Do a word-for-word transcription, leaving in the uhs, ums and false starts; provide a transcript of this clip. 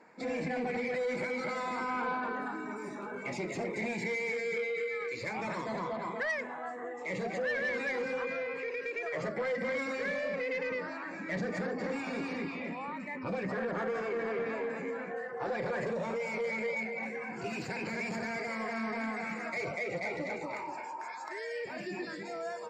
ছত্রিশে একশো চল্লিশ একশো পঁয়ত্রিশ একশো ছত্রিশ আবার চালু হবে আবার খেলা শুরু হবে তিরিশ